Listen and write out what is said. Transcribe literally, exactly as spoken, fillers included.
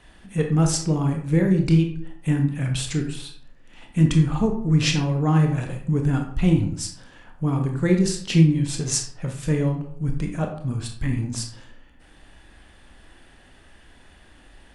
It must lie very deep and abstruse, and to hope we shall arrive at it without pains, while the greatest geniuses have failed with the utmost pains,